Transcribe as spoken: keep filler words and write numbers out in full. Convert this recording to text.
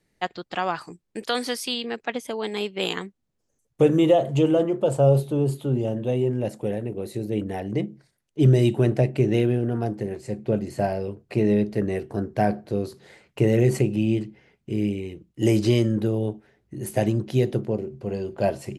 a tu trabajo. Entonces sí, me parece buena idea. Pues mira, yo el año pasado estuve estudiando ahí en la Escuela de Negocios de INALDE y me di cuenta que debe uno mantenerse actualizado, que debe tener contactos, que debe seguir eh, leyendo, estar inquieto por, por educarse.